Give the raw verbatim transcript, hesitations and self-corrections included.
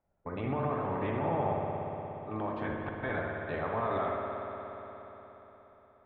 Unimos, nos reunimos noche entera. Llegamos a la,